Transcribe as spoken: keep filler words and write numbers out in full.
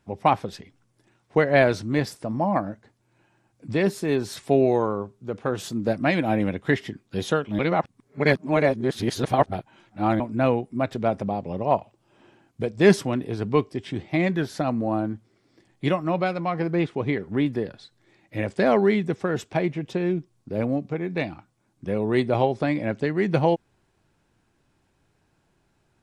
well, prophecy. Whereas miss the mark, this is for the person that maybe not even a Christian. They certainly, what about, what, what this is about? Now, I don't know much about the Bible at all. But this one is a book that you hand to someone. You don't know about the mark of the beast? Well, here, read this. And if they'll read the first page or two, they won't put it down. They'll read the whole thing. And if they read the whole